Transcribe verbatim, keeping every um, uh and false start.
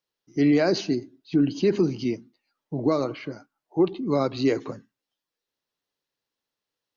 Елиаси Зиулқьифлгьы угәаларшәа, урҭ иуаа бзиақәан.